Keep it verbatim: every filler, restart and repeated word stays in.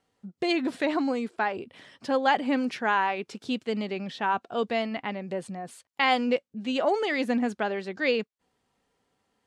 big family fight to let him try to keep the knitting shop open and in business. And the only reason his brothers agree